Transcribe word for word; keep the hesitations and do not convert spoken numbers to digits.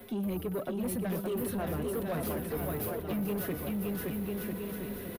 की है कि वो अगले से Indian fit Indian fit Indian fit